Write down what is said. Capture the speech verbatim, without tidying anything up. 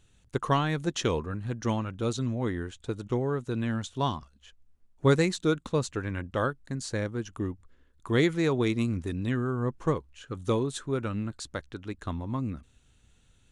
The cry of the children had drawn a dozen warriors to the door of the nearest lodge, where they stood clustered in a dark and savage group, gravely awaiting the nearer approach of those who had unexpectedly come among them.